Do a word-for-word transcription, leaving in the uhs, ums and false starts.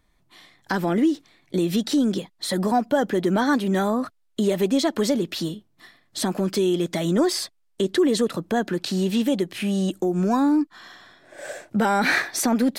Avant lui, les Vikings, ce grand peuple de marins du Nord, y avaient déjà posé les pieds, sans compter les Taïnos et tous les autres peuples qui y vivaient depuis au moins, ben, sans doute